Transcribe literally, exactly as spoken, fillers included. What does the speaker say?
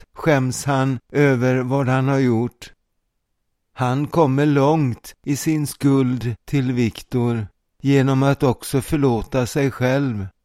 skäms han över vad han har gjort. Han kommer långt i sin skuld till Viktor genom att också förlåta sig själv